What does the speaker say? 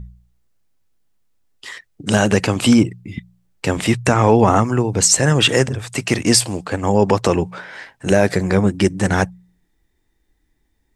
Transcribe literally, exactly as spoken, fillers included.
لا ده كان فيه، كان فيه بتاع هو عامله، بس انا مش قادر افتكر اسمه، كان هو بطله. لا كان جامد جدا.